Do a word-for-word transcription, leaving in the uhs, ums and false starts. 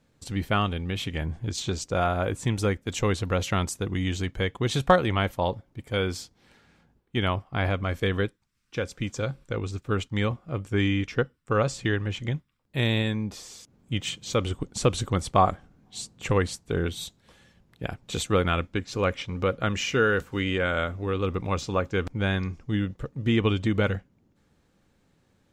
to be found in Michigan. It's just, uh, it seems like the choice of restaurants that we usually pick, which is partly my fault because, you know, I have my favorite Jets Pizza. That was the first meal of the trip for us here in Michigan. And each subsequent subsequent spot choice, there's, yeah, just really not a big selection. But I'm sure if we uh, were a little bit more selective, then we would pr- be able to do better.